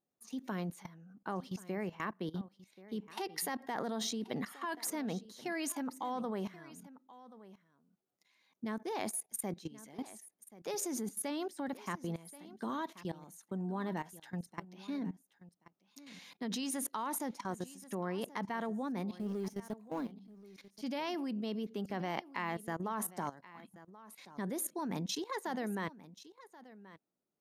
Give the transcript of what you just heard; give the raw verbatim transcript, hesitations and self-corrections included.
he finds him, oh, he's very happy. He picks up that little sheep and hugs him and carries him all the way home. Now this, said Jesus, this is the same sort of happiness that God feels when one of us turns back to him. Now, Jesus also tells us a story about a woman who loses a coin. Today, we'd maybe think of it as a lost dollar coin. Now, this woman, she has other money.